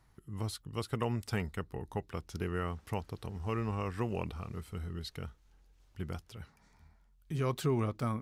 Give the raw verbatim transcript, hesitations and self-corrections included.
Vad ska, vad ska de tänka på kopplat till det vi har pratat om? Har du några råd här nu för hur vi ska bli bättre? Jag tror att den